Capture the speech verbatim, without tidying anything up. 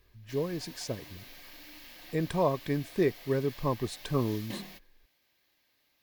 joyous excitement, and talked in thick, rather pompous tones